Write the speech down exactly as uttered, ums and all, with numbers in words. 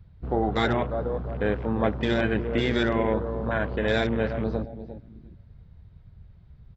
un poco caro, eh, fue un mal tiro desde el tee, pero nada, en general me, me